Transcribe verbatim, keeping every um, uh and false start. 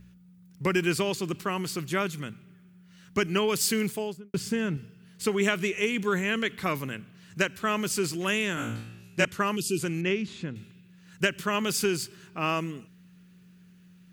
but it is also the promise of judgment. But Noah soon falls into sin. So we have the Abrahamic covenant that promises land, that promises a nation, that promises um,